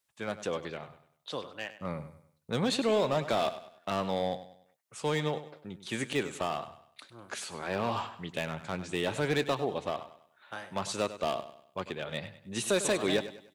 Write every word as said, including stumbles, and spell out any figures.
ってなっちゃうわけじゃん。そうだね。うん。でむしろなんかあのそういうのに気づけずさ、うん、クソがよみたいな感じでやさぐれた方がさ、はい、マシだったわけだよね。実際最後や、ね、